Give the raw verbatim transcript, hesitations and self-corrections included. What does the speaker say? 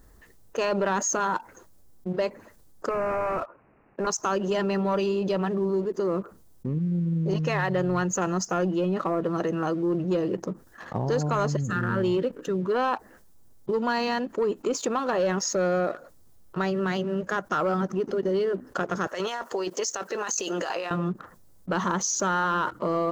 kayak berasa back ke nostalgia memori zaman dulu gitu loh. Hmm. Jadi kayak ada nuansa nostalgianya kalau dengerin lagu dia gitu. Oh, terus kalau secara iya. lirik juga lumayan puitis, cuma nggak yang se main-main kata banget gitu. Jadi kata-katanya puitis tapi masih nggak yang bahasa uh,